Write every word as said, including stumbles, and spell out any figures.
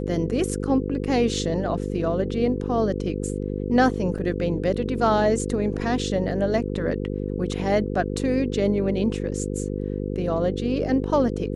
than this complication of theology and politics, nothing could have been better devised to impassion an electorate which had but two genuine interests, theology and politics.